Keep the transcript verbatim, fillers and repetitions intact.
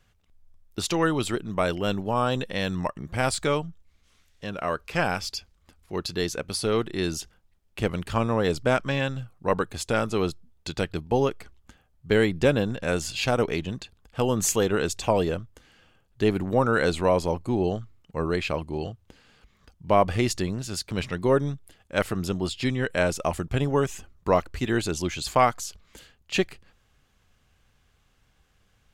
The story was written by Len Wein and Martin Pasco, and our cast for today's episode is Kevin Conroy as Batman, Robert Costanzo as Detective Bullock, Barry Dennen as Shadow Agent, Helen Slater as Talia, David Warner as Ra's al Ghul, or Ra's al Ghul, Bob Hastings as Commissioner Gordon, Ephraim Zimbalist Junior as Alfred Pennyworth, Brock Peters as Lucius Fox, Chick